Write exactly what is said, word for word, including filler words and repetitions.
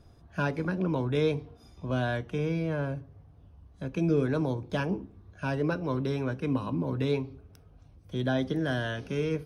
hai cái mắt nó màu đen và cái cái người nó màu trắng, hai cái mắt màu đen và cái mõm màu đen. Thì đây chính là cái